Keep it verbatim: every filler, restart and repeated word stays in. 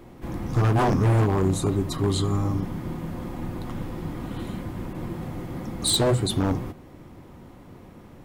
but I didn't realise that it was um, a surface mount.